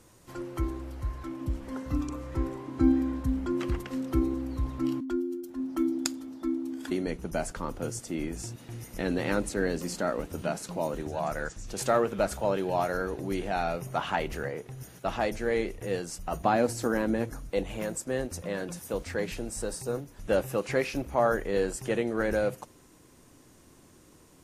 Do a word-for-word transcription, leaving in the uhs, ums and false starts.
You make the best compost teas? And the answer is you start with the best quality water. To start with the best quality water, we have the Hydrate. The Hydrate is a bioceramic enhancement and filtration system. The filtration part is getting rid of